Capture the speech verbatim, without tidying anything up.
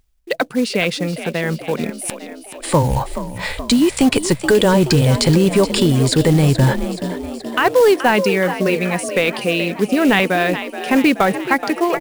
appreciation for their importance. Four. Do you think it's a good idea to leave your keys with a neighbour? I believe the idea of leaving a spare key with your neighbour can be both practical